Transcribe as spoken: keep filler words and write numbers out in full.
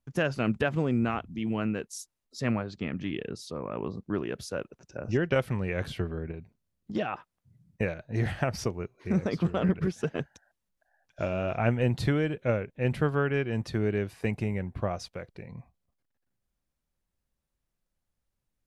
the test. And I'm definitely not the one that's Samwise Gamgee is. So I was really upset at the test. You're definitely extroverted. Yeah. Yeah, you're absolutely like one hundred percent. Uh, I'm intuitive, uh, introverted, intuitive, thinking, and prospecting.